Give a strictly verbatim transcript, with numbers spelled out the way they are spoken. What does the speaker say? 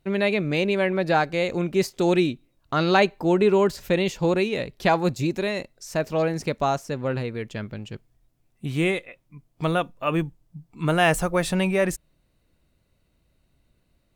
के main event में जाके उनकी story unlike Cody Rhodes finish हो रही है? क्या वो जीत रहे हैं सेथ रॉलिंस के पास से वर्ल्ड हेवीवेट चैंपियनशिप? ये मतलब अभी मतलब ऐसा क्वेश्चन है कि यार